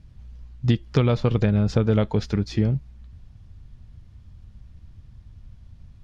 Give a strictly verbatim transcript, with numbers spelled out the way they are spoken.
Dicto las ordenanzas de la construcción.